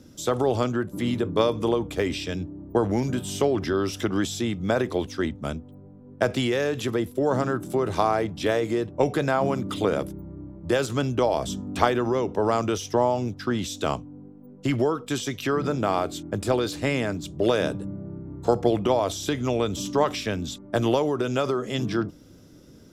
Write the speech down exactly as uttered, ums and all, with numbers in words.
several hundred feet above the location where wounded soldiers could receive medical treatment, at the edge of a four hundred foot high, jagged Okinawan cliff, Desmond Doss tied a rope around a strong tree stump. He worked to secure the knots until his hands bled. Corporal Doss signaled instructions and lowered another injured.